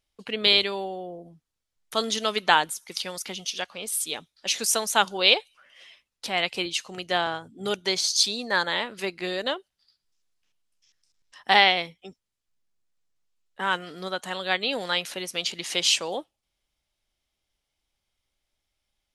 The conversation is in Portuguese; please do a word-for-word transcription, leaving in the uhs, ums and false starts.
o primeiro... Falando de novidades, porque tinha uns que a gente já conhecia. Acho que o São Sarruê, que era aquele de comida nordestina, né? Vegana. É. Ah, não dá tá em lugar nenhum, né? Infelizmente ele fechou.